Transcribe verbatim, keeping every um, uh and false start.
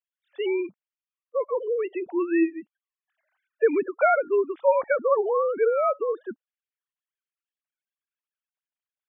Sim, tocam muito, inclusive. Tem muito cara do, do som que adora o Angra, adoro